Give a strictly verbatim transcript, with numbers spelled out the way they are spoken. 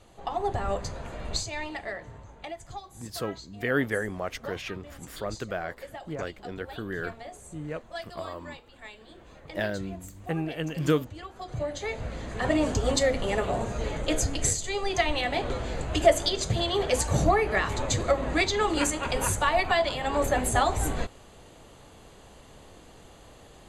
All about sharing the earth. And it's called so very, very much Christian from front to back, yeah. like in their career. Yep. Um, and and and the beautiful portrait of an endangered animal. It's extremely dynamic because each painting is choreographed to original music inspired by the animals themselves.